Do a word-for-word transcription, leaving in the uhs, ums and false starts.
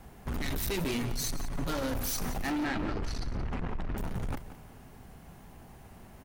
amphibians, birds, and mammals.